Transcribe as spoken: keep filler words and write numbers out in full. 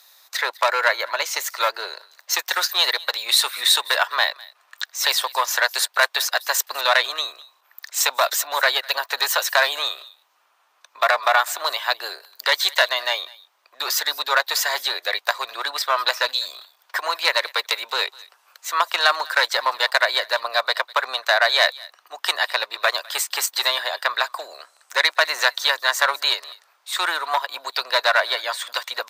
Para rakyat Malaysia sekeluarga. Seterusnya daripada Yusof Yusof bin Ahmad. Saya sokong seratus peratus atas pengeluaran ini. Sebab semua rakyat tengah terdesak sekarang ini. Barang-barang semua naik harga. Gaji tak naik-naik. Duduk seribu dua ratus sahaja dari tahun dua ribu sembilan belas lagi. Kemudian daripada Teddy Bird. Semakin lama kerajaan membiarkan rakyat dan mengabaikan permintaan rakyat, mungkin akan lebih banyak kes-kes jenayah yang akan berlaku. Daripada Zakiyah Nasaruddin. Suri rumah ibu tunggal dan rakyat yang sudah tidak